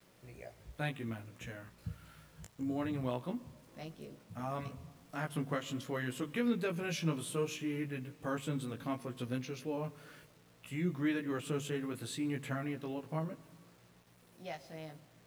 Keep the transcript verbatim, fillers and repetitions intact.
Yeah. Thank you, Madam Chair. Good morning and welcome. Thank you. Um, I have some questions for you. So given the definition of associated persons in the conflicts of interest law, do you agree that you're associated with the senior attorney at the law department? Yes, I am.